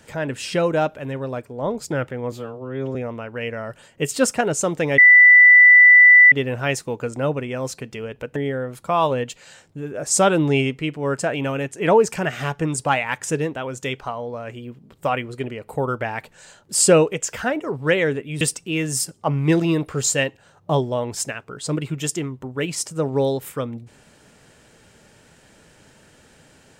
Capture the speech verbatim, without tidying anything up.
kind of showed up and they were like, long snapping wasn't really on my radar. It's just kind of something I did in high school because nobody else could do it. But the year of college, uh, suddenly people were telling, you know, and it's, it always kind of happens by accident. That was Dave Powell. Uh, he thought he was going to be a quarterback. So it's kind of rare that you just is a million percent a long snapper, somebody who just embraced the role from